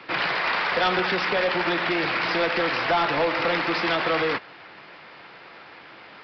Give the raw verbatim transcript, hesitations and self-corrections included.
k nám do České republiky přiletěl vzdát hold Franku Sinatrovi.